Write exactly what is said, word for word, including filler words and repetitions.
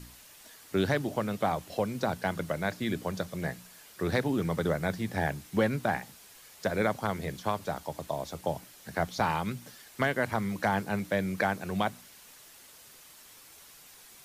หรือให้บุคคลดังกล่าวพ้นจากการปฏิบัติหน้าที่หรือพ้นจากตำแหน่งหรือให้ผู้อื่นมาปฏิบัติหน้าที่แทนเว้นแต่จะได้รับความเห็นชอบจากกกต.ซะก่อนนะครับสามไม่กระทำการอันเป็นการอนุมัติ